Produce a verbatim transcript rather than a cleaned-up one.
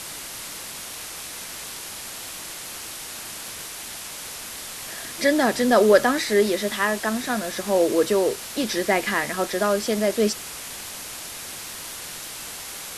真的真的，我当时也是他刚上的时候，我就一直在看，然后直到现在最